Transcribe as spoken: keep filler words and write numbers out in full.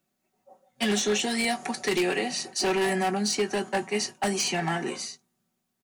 En los ocho días posteriores se ordenaron siete ataques adicionales.